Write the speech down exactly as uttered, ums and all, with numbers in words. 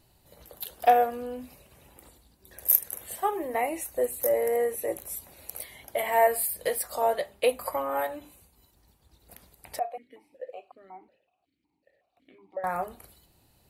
Um, how nice this is. It's it has it's called Acheron. So I think this is Acheron brown.